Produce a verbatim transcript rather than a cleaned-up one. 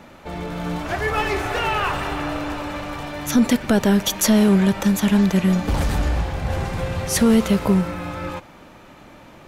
선택받아 기차에 올라탄 사람들은 소외되고